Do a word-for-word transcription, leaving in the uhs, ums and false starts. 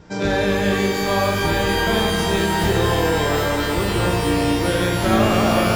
Faith, our faith, and secure, will be with us.